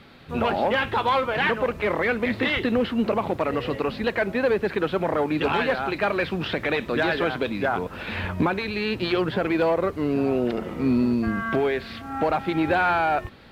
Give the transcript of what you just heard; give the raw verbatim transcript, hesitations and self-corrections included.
No, se acabó el verano. No, porque realmente sí. Este no es un trabajo para nosotros. Y la cantidad de veces que nos hemos reunido, ya, voy ya. a explicarles un secreto, ya, y eso ya, es verídico. Ya. Manili y un servidor, mmm, pues por afinidad